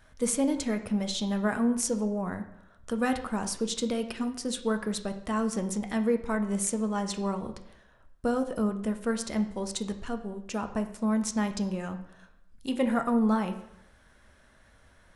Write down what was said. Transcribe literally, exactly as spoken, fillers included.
the Sanitary Commission of our own Civil War, the Red Cross, which today counts its workers by thousands in every part of the civilized world, both owed their first impulse to the pebble dropped by Florence Nightingale, even her own life.